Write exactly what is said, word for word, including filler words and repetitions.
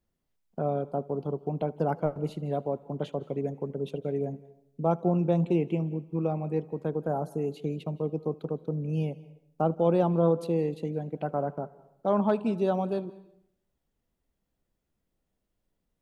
আহ, তারপরে ধরো কোনটাতে রাখা বেশি নিরাপদ, কোনটা সরকারি ব্যাংক কোনটা বেসরকারি ব্যাংক, বা কোন ব্যাংকের এটিএম বুথ গুলো আমাদের কোথায় কোথায় আছে সেই সম্পর্কে তথ্য তথ্য নিয়ে তারপরে আমরা হচ্ছে সেই ব্যাংকে টাকা রাখা। কারণ হয় কি যে আমাদের